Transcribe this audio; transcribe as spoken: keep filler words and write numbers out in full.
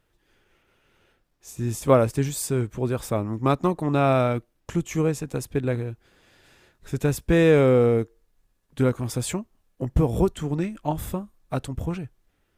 C'est, voilà, c'était juste pour dire ça. Donc maintenant qu'on a clôturé cet aspect de la, cet aspect euh, de la conversation, on peut retourner enfin à ton projet.